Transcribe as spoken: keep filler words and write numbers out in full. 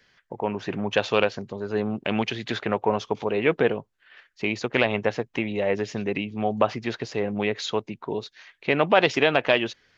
o conducir muchas horas. Entonces hay, hay muchos sitios que no conozco por ello, pero sí he visto que la gente hace actividades de senderismo, va a sitios que se ven muy exóticos, que no parecieran acá. Yo